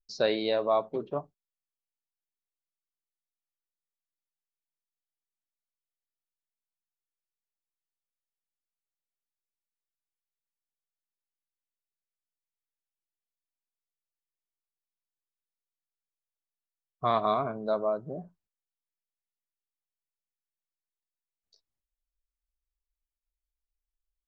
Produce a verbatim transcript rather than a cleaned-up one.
सही है, अब आप पूछो। हाँ हाँ, अहमदाबाद है।